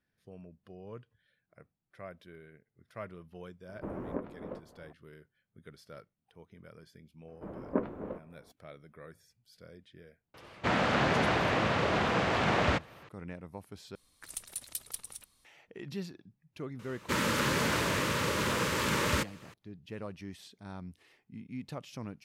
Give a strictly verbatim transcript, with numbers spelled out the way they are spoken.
formal board. I've tried to we've tried to avoid that. I mean, we're getting to the stage where we've got to start talking about those things more, but um, that's part of the growth stage. Yeah. Got an out of office. Uh, just talking very quickly back to Jedi Juice. Um, you, you touched on it